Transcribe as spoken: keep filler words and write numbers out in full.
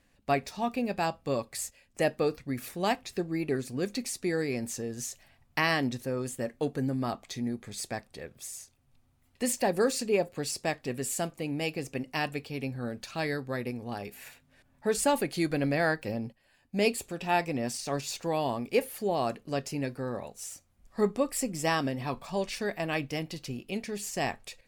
by talking about books that both reflect the reader's lived experiences and those that open them up to new perspectives. This diversity of perspective is something Meg has been advocating her entire writing life. Herself a Cuban American, Meg's protagonists are strong, if flawed, Latina girls. Her books examine how culture and identity intersect